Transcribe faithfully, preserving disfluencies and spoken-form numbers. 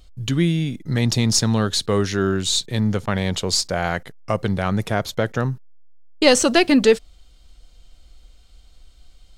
Do we maintain similar exposures in the financial stack up and down the cap spectrum? Yeah, so they can differ.